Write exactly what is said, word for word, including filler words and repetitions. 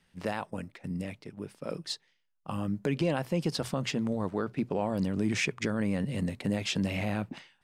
that one connected with folks. Um, but again, I think it's a function more of where people are in their leadership journey and, and the connection they have.